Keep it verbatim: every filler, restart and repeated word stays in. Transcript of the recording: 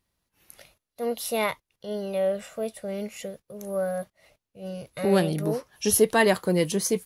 Donc il y a une chouette ou une, che ou, euh, une un ou un hibou. hibou. Je sais pas les reconnaître. Je sais